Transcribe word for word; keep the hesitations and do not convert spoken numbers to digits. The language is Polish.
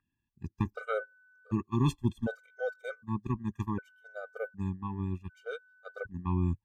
to roztłuc na drobne kawałeczki, na drobne małe rzeczy, na drobne małe